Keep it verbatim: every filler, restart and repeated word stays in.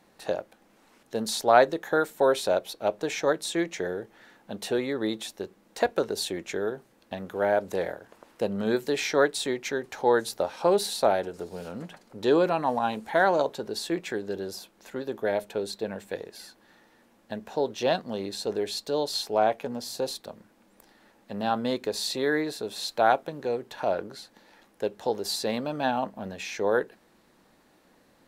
tip. Then slide the curved forceps up the short suture until you reach the tip of the suture and grab there. Then move the short suture towards the host side of the wound. Do it on a line parallel to the suture that is through the graft-host interface. And pull gently so there's still slack in the system. And now make a series of stop and go tugs that pull the same amount on the short